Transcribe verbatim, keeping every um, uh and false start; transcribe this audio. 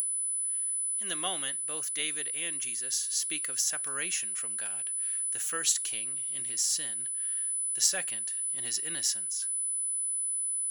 In the moment, both David and Jesus speak of separation from God, the first king in his sin, the second in his innocence.